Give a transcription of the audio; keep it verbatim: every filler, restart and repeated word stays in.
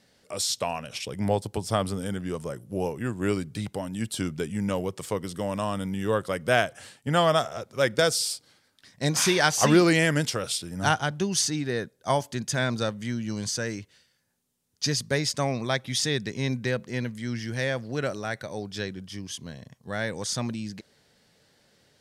astonished, like multiple times in the interview of like, whoa, you're really deep on YouTube that you know what the fuck is going on in New York like that. You know, and I like that's and see, I see, I really am interested, you know. I, I do see that oftentimes I view you and say, just based on, like you said, the in-depth interviews you have with a, like a O J the Juice Man, right? Or some of these guys.